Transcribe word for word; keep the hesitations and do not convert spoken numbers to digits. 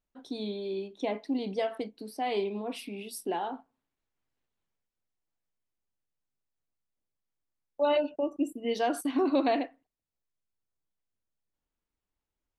qui, qui a tous les bienfaits de tout ça et moi je suis juste là. Ouais, je pense que c'est déjà ça, ouais.